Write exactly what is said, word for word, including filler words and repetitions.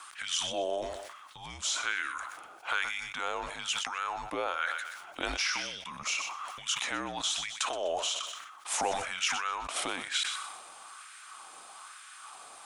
His long, loose hair, hanging down his brown back and shoulders, was carelessly tossed from his round face.